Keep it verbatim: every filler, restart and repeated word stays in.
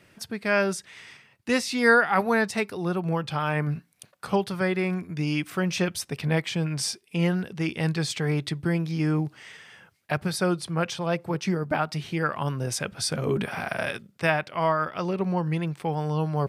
It's because this year I want to take a little more time cultivating the friendships, the connections in the industry to bring you episodes much like what you're about to hear on this episode uh, that are a little more meaningful, a little more